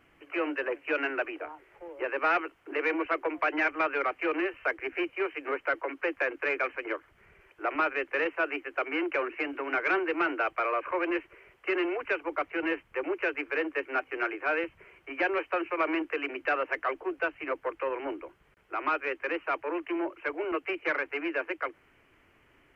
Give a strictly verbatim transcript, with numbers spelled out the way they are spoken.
de lección en la vida. Y además debemos acompañarla de oraciones, sacrificios y nuestra completa entrega al Señor. La Madre Teresa dice también que, aun siendo una gran demanda para las jóvenes, tienen muchas vocaciones de muchas diferentes nacionalidades y ya no están solamente limitadas a Calcuta, sino por todo el mundo. La Madre Teresa, por último, según noticias recibidas de Calcuta,